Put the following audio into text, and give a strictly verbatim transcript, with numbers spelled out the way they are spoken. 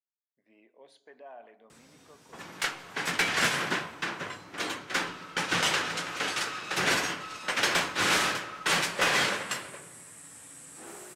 The Ospedale Domenico